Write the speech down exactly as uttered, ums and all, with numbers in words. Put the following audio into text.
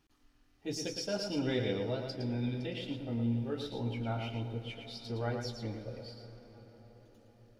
His success in radio led to an invitation from Universal International Pictures to write screenplays.